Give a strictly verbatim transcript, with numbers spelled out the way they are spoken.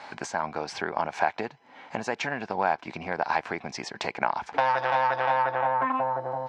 that the sound goes through unaffected. And as I turn it to the left, you can hear the high frequencies are taken off.